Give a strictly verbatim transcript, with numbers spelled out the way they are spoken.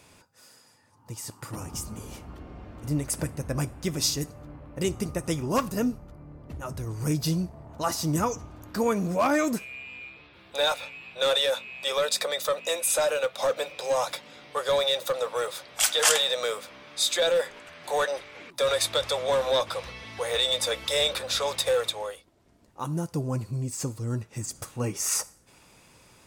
They surprised me. I didn't expect that they might give a shit. I didn't think that they loved him. Now they're raging, lashing out, going wild. Nap, Nadia, the alert's coming from inside an apartment block. We're going in from the roof. Get ready to move. Stratter, Gordon, don't expect a warm welcome. We're heading into gang-controlled territory. I'm not the one who needs to learn his place.